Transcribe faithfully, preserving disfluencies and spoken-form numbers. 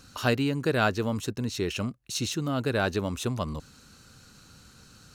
ഹരിയങ്ക രാജവംശത്തിനുശേഷം ശിശുനാഗ രാജവംശം വന്നു.